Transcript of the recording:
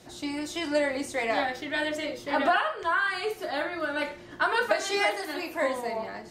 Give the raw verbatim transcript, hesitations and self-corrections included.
She she's literally straight up. Yeah, she'd rather say it straight up. But I'm nice to everyone. Like I'm a. But she is a sweet person. Yeah.